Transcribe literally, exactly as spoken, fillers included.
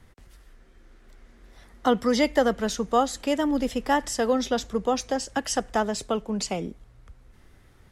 El projecte de pressupost queda modificat segons les propostes acceptades pel Consell.